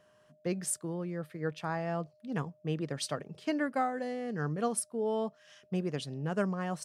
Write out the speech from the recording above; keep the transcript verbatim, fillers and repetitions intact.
big school year for your child. You know, maybe they're starting kindergarten or middle school. Maybe there's another milestone